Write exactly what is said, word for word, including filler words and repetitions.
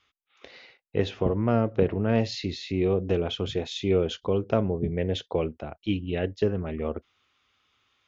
Es formà per una escissió de l'Associació Escolta Moviment Escolta i Guiatge de Mallorca.